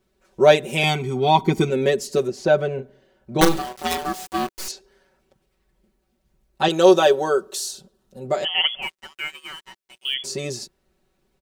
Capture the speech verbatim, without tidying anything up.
right hand, who walketh in the midst of the seven golden lampstands. I know thy works, and by sees